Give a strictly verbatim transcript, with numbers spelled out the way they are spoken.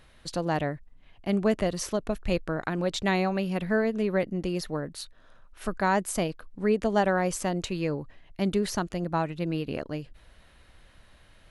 a letter, and with it a slip of paper on which Naomi had hurriedly written these words, "For God's sake, read the letter I send to you, and do something about it immediately."